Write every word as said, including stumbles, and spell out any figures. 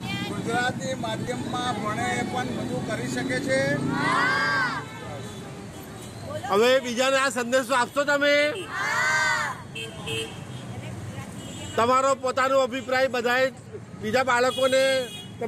ગુજરાતી માધ્યમમાં ભણે પણ બધું કરી શકે છે। હવે બીજાને આ સંદેશો આપશો તમે? તમારો પોતાનો અભિપ્રાય બધાએ બીજા બાળકોને